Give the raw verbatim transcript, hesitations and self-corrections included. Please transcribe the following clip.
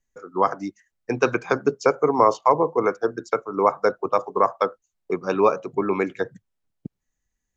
لوحدي. أنت بتحب تسافر مع أصحابك والّا تحب تسافر لوحدك وتاخد راحتك ويبقى الوقت كله ملكك؟